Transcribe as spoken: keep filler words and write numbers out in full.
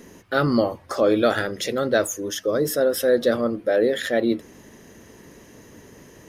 اما کایلا همچنان در فروشگاه‌های سراسر جهان برای خرید